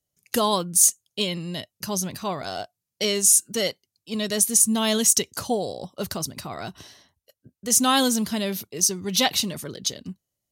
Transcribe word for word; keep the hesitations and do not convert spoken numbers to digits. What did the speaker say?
gods in cosmic horror is that, you know, there's this nihilistic core of cosmic horror. This nihilism kind of is a rejection of religion.